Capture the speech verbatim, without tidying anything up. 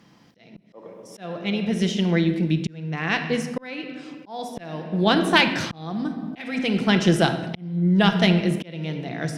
So any position where you can be doing that is great. Also, once I come, everything clenches up and nothing is getting in there. So